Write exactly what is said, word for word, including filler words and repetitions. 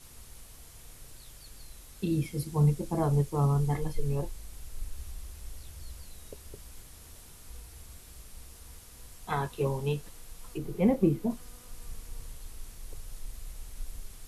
Y se supone que para dónde te va a mandar la señora. Ah, qué bonito. ¿Y tú tienes visa?